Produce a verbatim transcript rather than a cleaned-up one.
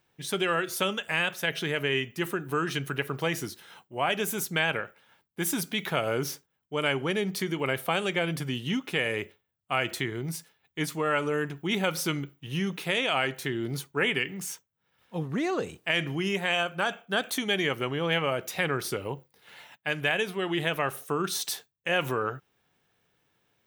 So there are some apps actually have a different version for different places. Why does this matter? This is because when I went into the, when I finally got into the U K iTunes is where I learned we have some U K iTunes ratings. Oh, really? And we have not, not too many of them. We only have about ten or so. And that is where we have our first ever